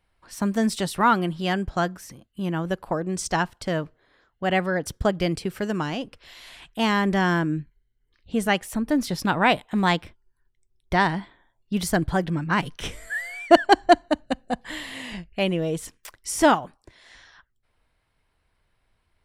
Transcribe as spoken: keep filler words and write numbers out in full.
something's just wrong. And he unplugs, you know, the cord and stuff to whatever it's plugged into for the mic. And um, he's like, something's just not right. I'm like, duh, you just unplugged my mic. Anyways, so